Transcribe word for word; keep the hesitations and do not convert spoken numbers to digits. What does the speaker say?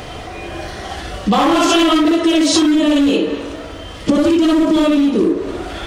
বাবা সাহেব আম্বেদকরের সামনে দাঁড়িয়ে প্রতিজ্ঞাপত্র লিখিত